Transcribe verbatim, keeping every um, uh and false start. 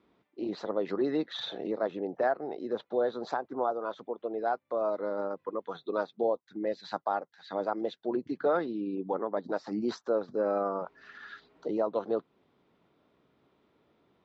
i serveis jurídics i règim intern, i després en Santi m'ha donat l'oportunitat per, per no, pues, donar el vot més a la part, a la vessant més política, i bueno, vaig anar a les llistes de, de el dos mil